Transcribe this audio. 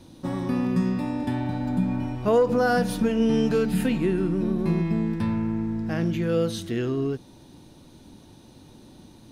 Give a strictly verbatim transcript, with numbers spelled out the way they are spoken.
Hope life's been good for you, and you're still